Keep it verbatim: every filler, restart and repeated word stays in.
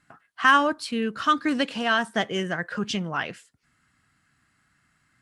how to conquer the chaos that is our coaching life.